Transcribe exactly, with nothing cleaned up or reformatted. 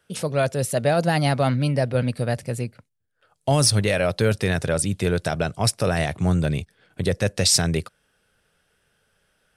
Így foglalta össze beadványában, mindebből mi következik. Az, hogy erre a történetre az ítélőtáblán azt találják mondani, hogy a tettes szándék